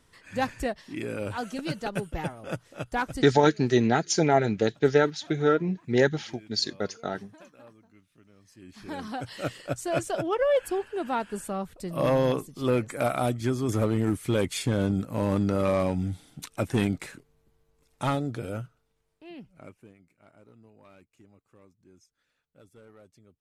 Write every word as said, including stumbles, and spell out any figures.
Doctor, yeah. I'll give you a double barrel. Doctor Wir wollten den nationalen Wettbewerbsbehörden mehr Befugnisse übertragen. so, so what are we talking about this afternoon? Oh, look, I, I just was having a reflection on, um, I think, anger. Mm. I think, I, I don't know why I came across this. As I writing a